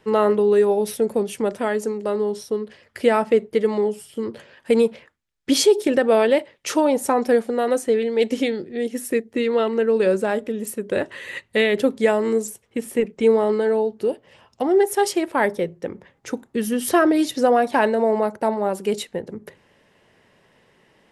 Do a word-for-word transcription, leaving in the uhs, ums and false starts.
Bundan dolayı olsun, konuşma tarzımdan olsun, kıyafetlerim olsun. Hani bir şekilde böyle çoğu insan tarafından da sevilmediğim ve hissettiğim anlar oluyor. Özellikle lisede. Ee, çok yalnız hissettiğim anlar oldu. Ama mesela şeyi fark ettim. Çok üzülsem bile hiçbir zaman kendim olmaktan vazgeçmedim.